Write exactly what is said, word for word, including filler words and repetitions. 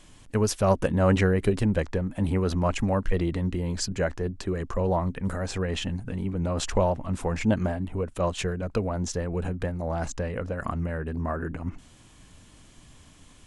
It was felt that no jury could convict him, and he was much more pitied in being subjected to a prolonged incarceration than even those twelve unfortunate men who had felt sure that the Wednesday would have been the last day of their unmerited martyrdom.